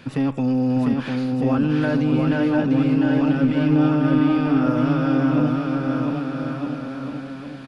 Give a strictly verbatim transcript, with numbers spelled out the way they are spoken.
والذين يؤمنون بما